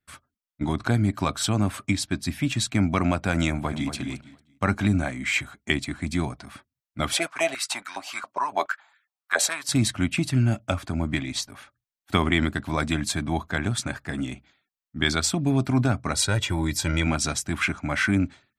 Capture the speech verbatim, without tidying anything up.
гудками клаксонов и специфическим бормотанием водителей, проклинающих этих идиотов. Но все прелести глухих пробок касаются исключительно автомобилистов, в то время как владельцы двухколесных коней без особого труда просачиваются мимо застывших машин